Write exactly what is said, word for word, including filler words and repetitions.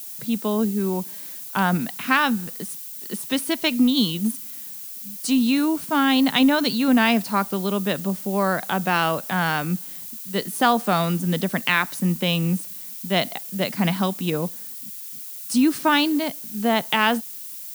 people who um, have sp- specific needs. Do you find, I know that you and I have talked a little bit before about um, the cell phones and the different apps and things that, that kind of help you. Do you find that as